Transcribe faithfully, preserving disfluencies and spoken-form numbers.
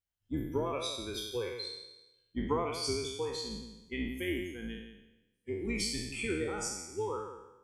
You brought us to this place. You brought us to this place in, in faith and in, at least in curiosity, Lord.